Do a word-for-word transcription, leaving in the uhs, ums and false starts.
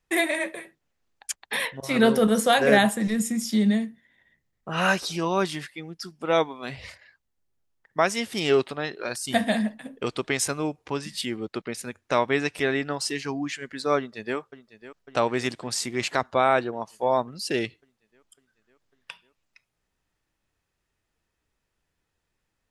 Tirou Mano, toda a sua sério. graça de assistir, né? Ai, que ódio, fiquei muito brabo, velho. Mas enfim, eu tô na, assim, eu tô pensando positivo. Eu tô pensando que talvez aquele ali não seja o último episódio, entendeu? Entendeu? Talvez ele consiga escapar de alguma forma, não sei.